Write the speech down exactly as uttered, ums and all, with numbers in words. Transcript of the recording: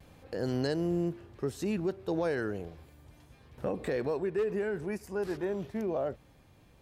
and then proceed with the wiring. Okay, what we did here is we slid it into our